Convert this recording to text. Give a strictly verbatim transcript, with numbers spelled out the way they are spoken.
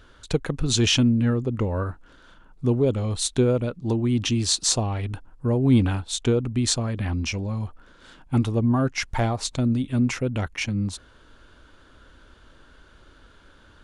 took a position near the door. The widow stood at Luigi's side, Rowena stood beside Angelo, and the march passed and the introductions.